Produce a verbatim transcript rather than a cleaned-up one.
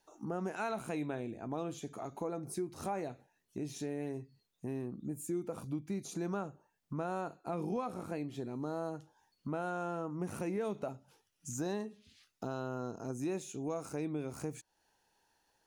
מה מעל החיים האלה? אמרנו שכל המציאות חיה, יש אה, אה, מציאות אחדותית שלמה, מה הרוח החיים שלה, מה, מה מחיה אותה, זה, אה, אז יש רוח חיים מרחף.